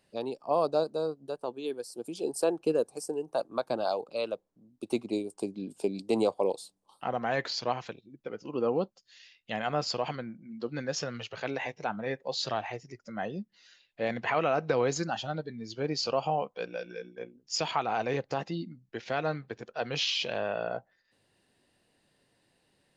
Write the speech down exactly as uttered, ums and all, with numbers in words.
يعني اه ده ده ده طبيعي، بس مفيش انسان كده تحس ان انت مكنه او آلة بتجري في ال- في الدنيا وخلاص. انا معاك الصراحه في اللي انت بتقوله دوت. يعني انا الصراحه من من ضمن الناس اللي مش بخلي حياتي العمليه تاثر على حياتي الاجتماعيه. يعني بحاول على قد اوازن، عشان انا بالنسبه لي الصراحه ال- ال- ال- الصحه العقليه بتاعتي فعلا بتبقى مش